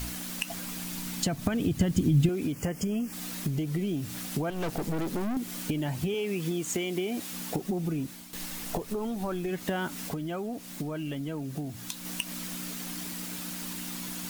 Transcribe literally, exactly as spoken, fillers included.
capanɗe tati e jowi e tati degree walla ko ɓuri ɗum ina heewi hiisende ko ɓuɓri ko ɗum hollirta ko nyawu walla nyawu ngu.